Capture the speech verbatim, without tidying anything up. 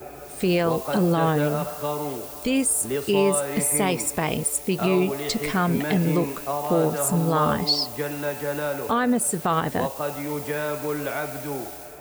feel alone. This is a safe space for you to come and look for some light. I'm a survivor.